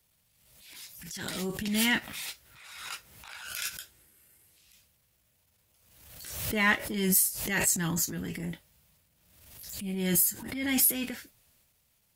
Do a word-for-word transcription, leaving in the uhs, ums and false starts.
So I'll open it. That is, that smells really good. It is, what did I say? The